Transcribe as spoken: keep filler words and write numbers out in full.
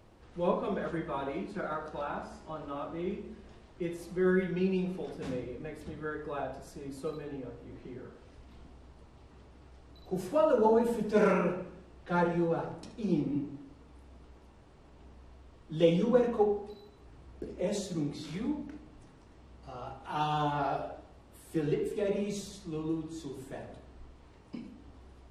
Welcome everybody to our class on Navi. It's very meaningful to me. It makes me very glad to see so many of you here. Kufwala woi fitur kariuat in leuer ko esrungsiu a Philip Fiaris lulut sulfet.